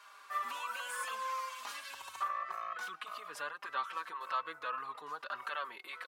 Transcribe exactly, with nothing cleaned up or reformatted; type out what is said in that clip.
तुर्की की वजारत दाखिला के मुताबिक दारुल हुकूमत अंकारा में एक